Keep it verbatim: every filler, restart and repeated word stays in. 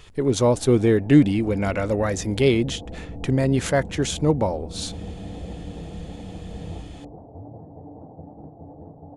It was also their duty, when not otherwise engaged, to manufacture snowballs.